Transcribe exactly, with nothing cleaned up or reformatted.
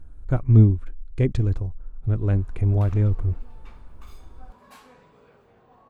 The gap moved, gaped a little, and at length came widely open.